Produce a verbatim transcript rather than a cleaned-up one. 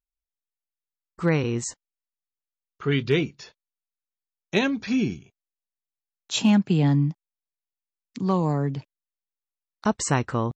Graze. Predate. M P. Champion. Lord. Upcycle.